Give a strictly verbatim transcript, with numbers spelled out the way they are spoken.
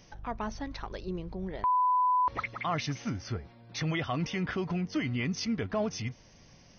二八三厂的一名工人，二十四岁，成为航天科工最年轻的高级。